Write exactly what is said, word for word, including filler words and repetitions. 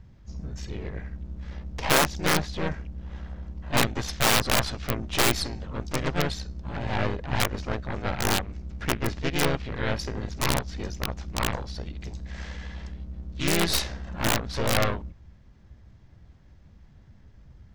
let's see here, Taskmaster. Um, this file is also from Jason on Thingiverse. I have, I have his link on the um, previous video. If you're interested in his models, he has lots of models that you can use. Um, so